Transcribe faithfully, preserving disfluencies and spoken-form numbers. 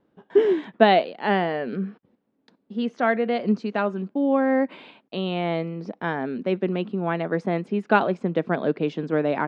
But um, he started it in two thousand four, and um, they've been making wine ever since. He's got like some different locations where they